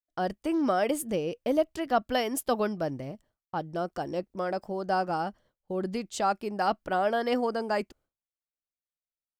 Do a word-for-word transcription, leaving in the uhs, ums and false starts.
Earthing ಮಾಡಿಸ್ದೇ electric appliances ತಗೊಂಡ್ಬಂದೆ, ಅದ್ನ connect ಮಾಡಕ್ ಹೋದಾಗ ಹೊಡ್ದಿದ್ ಶಾಕಿಂದ ಪ್ರಾಣನೇ ಹೋದಂಗಾಯ್ತು.